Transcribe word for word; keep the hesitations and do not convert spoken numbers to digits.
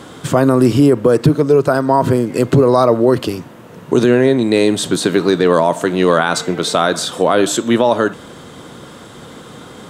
finally here, but it took a little time off and, and put a lot of work in. Were there any names specifically they were offering you or asking besides? We've all heard